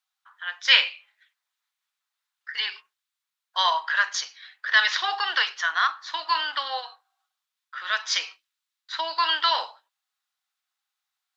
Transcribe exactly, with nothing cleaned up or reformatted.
알았지? 그리고, 어, 그렇지. 그 다음에 소금도 있잖아. 소금도, 그렇지. 소금도